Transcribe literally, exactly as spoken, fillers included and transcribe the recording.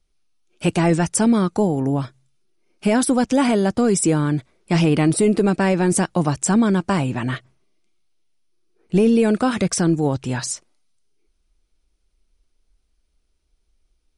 He käyvät samaa koulua. He asuvat lähellä toisiaan ja heidän syntymäpäivänsä ovat samana päivänä. Lilli on kahdeksanvuotias.